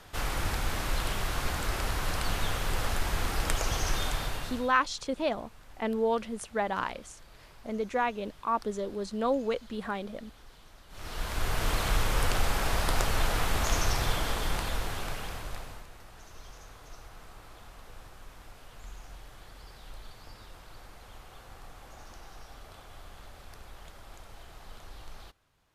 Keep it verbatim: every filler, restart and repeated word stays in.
He lashed his tail and rolled his red eyes, and the dragon opposite was no whit behind him.